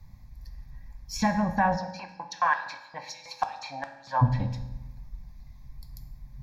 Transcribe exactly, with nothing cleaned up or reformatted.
Several thousand people died in a fistfight that resulted.